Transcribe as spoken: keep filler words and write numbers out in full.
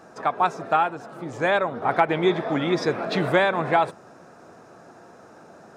capacitadas que fizeram academia de polícia, tiveram já